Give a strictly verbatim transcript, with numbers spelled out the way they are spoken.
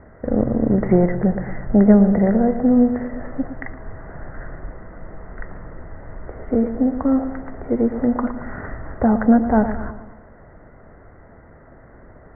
дверь, блин. Где материал возьмем? Интересненько, интересненько. Так, Наташа.